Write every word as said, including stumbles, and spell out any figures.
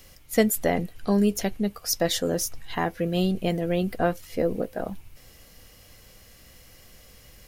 Since then, only technical specialists have remained in the rank of fieldwhipple.